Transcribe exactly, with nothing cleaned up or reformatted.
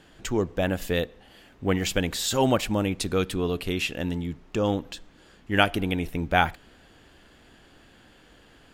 tour benefit when you're spending so much money to go to a location and then you don't, you're not getting anything back?